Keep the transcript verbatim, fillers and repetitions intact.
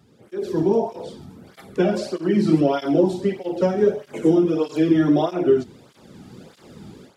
It's for vocals. That's the reason why most people tell you, go into those in-ear monitors.